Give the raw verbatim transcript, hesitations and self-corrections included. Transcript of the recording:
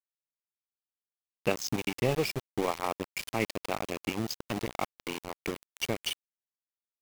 Das militärische Vorhaben scheiterte allerdings an der Ablehnung durch Churchill.